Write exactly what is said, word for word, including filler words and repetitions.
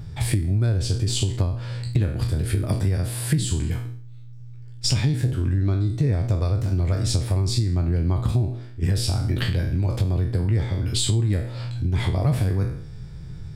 في ممارسة السلطة إلى مختلف الأطياف في سوريا. صحيفة لومانيتي اعتبرت أن الرئيس الفرنسي إيمانويل ماكرون يسعى من خلال المؤتمر الدولي حول سوريا نحو رفع